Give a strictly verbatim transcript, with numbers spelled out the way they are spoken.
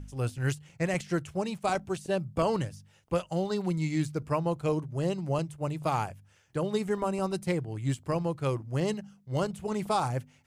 listeners an extra twenty-five percent bonus, but only when you use the promo code W I N one twenty-five. Don't leave your money on the table. Use promo code W I N one twenty-five